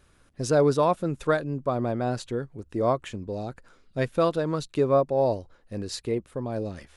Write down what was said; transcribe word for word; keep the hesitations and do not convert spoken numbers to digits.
As I was often threatened by my master with the auction block, I felt I must give up all and escape for my life.